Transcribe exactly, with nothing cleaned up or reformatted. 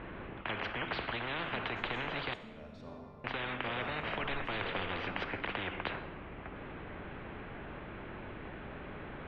Als Glücksbringer hatte Ken sich in seinem Wagen vor den Beifahrersitz geklebt.